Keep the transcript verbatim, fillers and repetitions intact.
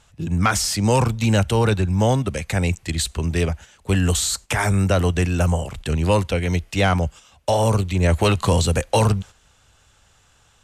il massimo ordinatore del mondo? Beh, Canetti rispondeva: quello scandalo della morte. Ogni volta che mettiamo ordine a qualcosa, beh, ordine